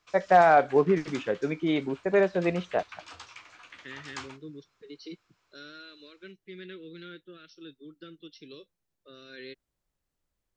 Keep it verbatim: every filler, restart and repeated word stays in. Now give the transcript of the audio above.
একটা গভীর বিষয়। তুমি কি বুঝতে পেরেছো জিনিসটা? হ্যাঁ হ্যাঁ বন্ধু, বুঝতে পেরেছি। আহ মর্গান ফ্রিম্যানের অভিনয় তো আসলে দুর্দান্ত ছিল।